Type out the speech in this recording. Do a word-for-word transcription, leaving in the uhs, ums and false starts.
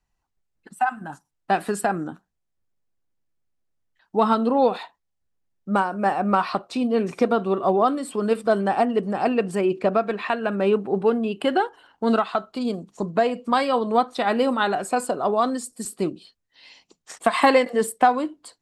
في سمنة، لا في سمنة، وهنروح ما ما ما حاطين الكبد والقوانص ونفضل نقلب نقلب زي كباب الحل لما يبقوا بني كده، ونروح حاطين كوباية مية ونوطي عليهم على أساس القوانص تستوي. في حال إن استوت